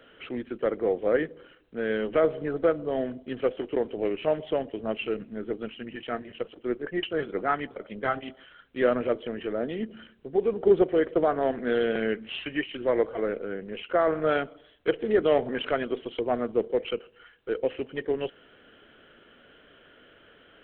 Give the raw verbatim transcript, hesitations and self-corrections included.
przy ulicy Targowej, wraz z niezbędną infrastrukturą towarzyszącą, to znaczy zewnętrznymi sieciami infrastruktury technicznej, drogami, parkingami i aranżacją zieleni. W budynku zaprojektowano trzydzieści dwa lokale mieszkalne, w tym jedno mieszkanie dostosowane do potrzeb osób niepełnosprawnych.